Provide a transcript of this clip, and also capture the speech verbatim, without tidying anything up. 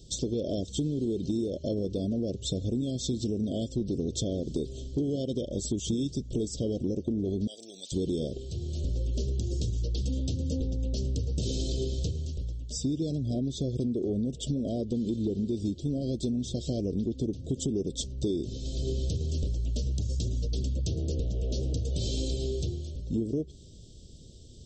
Ve Afçın verdiği avadana varıp safarın yaşayıcılarını atuduluğu çağırdı. Bu arada Associated Press haberler kulluğu mağlumat veriyor. Suriyanın Hama şehrinde on üç bin adam illerinde zeytun ağacının şahalarını götürüp köçelere çıktı. Avrupa